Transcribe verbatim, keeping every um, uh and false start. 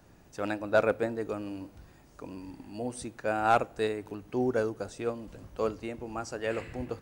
Se van a encontrar de repente con, con música, arte, cultura, educación, todo el tiempo, más allá de los puntos